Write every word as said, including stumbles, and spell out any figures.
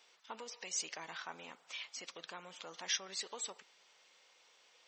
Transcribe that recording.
ამბობს ბესი კარახამია. სიტყვით გამოსვლელთა შორის იყო სოფლის